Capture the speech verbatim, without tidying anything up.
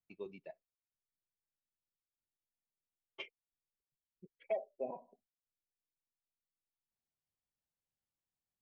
dico di te.